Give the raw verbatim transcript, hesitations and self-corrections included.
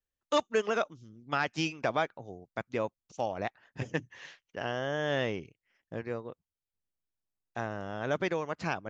อึ๊บหนึ่งแล้วก็อื้อหือมาจริงแต่ว่าโอ้โหแป๊บเดียวฝ่อแล้วใช่แป๊บเดียวก็อ่าแล้วไปโดนมัทฉะมา